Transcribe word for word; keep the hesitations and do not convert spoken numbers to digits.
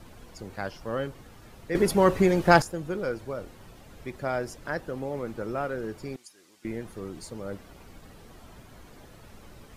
some cash for him. Maybe it's more appealing to Aston Villa as well, because at the moment a lot of the teams that would be in for someone like